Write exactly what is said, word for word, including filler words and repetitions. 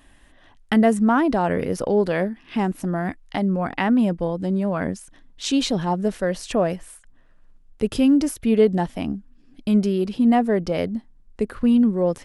And as my daughter is older, handsomer, and more amiable than yours, she shall have the first choice." The king disputed nothing. Indeed, he never did. The queen ruled